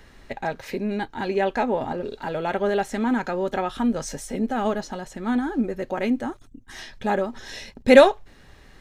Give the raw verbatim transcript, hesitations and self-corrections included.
Al fin al y al cabo, al, a lo largo de la semana, acabo trabajando sesenta horas a la semana en vez de cuarenta, claro, pero